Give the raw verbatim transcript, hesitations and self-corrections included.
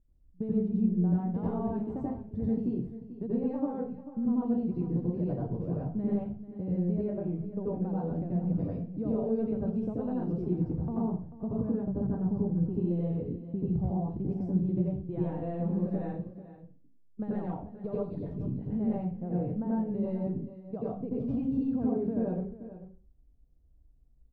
Begynnande. Ja, exakt. Precis. Det har man väl inte riktigt fått reda på, tror jag. Nej, det är väl de med alla, kan jag tänka mig. Ja, och jag vet att vissa har ändå skrivit typ, ja, vad skönt att han har kommit till, till Patrik liksom lite vettigare och sådär. Men ja, jag vet inte. Nej, jag vet. Men ja, det, kritik har ju för